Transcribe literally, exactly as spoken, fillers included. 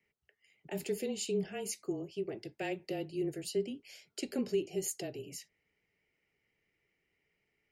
After finishing high school, he went to Baghdad University to complete his studies.